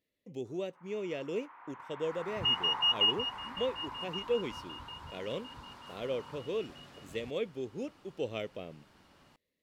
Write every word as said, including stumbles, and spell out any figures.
বহু আত্মীয় ইয়ালৈ উৎসৱৰ বাবে আহিব আৰু মই উৎসাহিত হৈছোঁ কাৰণ তাৰ অৰ্থ হ'ল যে মই বহুত উপহাৰ পাম।